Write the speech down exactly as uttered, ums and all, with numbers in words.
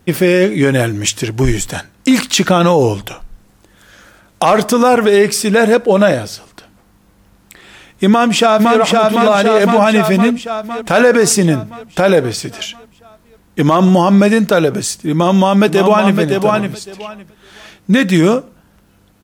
vazifeye yönelmiştir bu yüzden. İlk çıkanı oldu. Artılar ve eksiler hep ona yazıldı. İmam Şafii rahmetullahi aleyh Ebu Hanife'nin talebesinin talebesidir. İmam Muhammed'in talebesidir. İmam Muhammed İmam Ebu Hanife'nin talebesidir. Ne diyor?